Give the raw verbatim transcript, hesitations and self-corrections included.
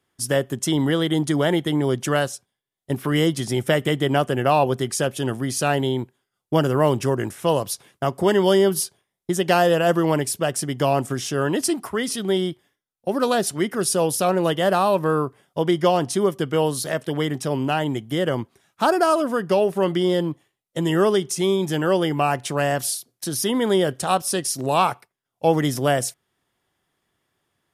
that the team really didn't do anything to address in free agency. In fact, they did nothing at all with the exception of re-signing one of their own, Jordan Phillips. Now, Quinnen Williams, he's a guy that everyone expects to be gone for sure. And it's increasingly, over the last week or so, sounding like Ed Oliver will be gone too if the Bills have to wait until nine to get him. How did Oliver go from being in the early teens and early mock drafts to seemingly a top six lock over these last